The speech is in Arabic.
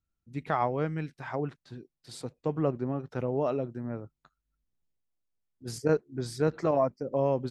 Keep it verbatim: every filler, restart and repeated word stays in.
دي كعوامل تحاول ت- تسطب لك دماغك، تروق لك دماغك. بالذات بالذات لو هت... اه